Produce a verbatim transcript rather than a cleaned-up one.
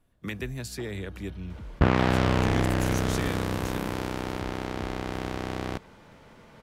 Men den her serie her bliver den dyreste serie.